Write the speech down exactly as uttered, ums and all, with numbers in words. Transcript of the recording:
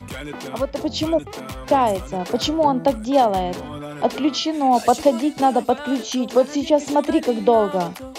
А вот почему кается? Почему он так делает? Отключено, подходить надо подключить. Вот сейчас смотри, как долго.